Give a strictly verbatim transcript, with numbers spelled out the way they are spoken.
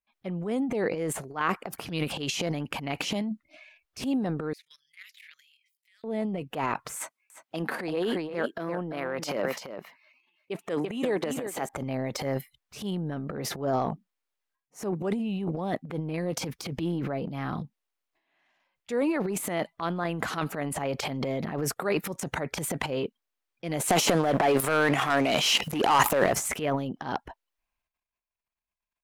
And when there is lack of communication and connection, team members will naturally fill in the gaps and create, create their, own, their own narrative. narrative. If the if leader the doesn't leader set the narrative, team members will. So what do you want the narrative to be right now? During a recent online conference I attended, I was grateful to participate in a session led by Verne Harnish, the author of Scaling Up.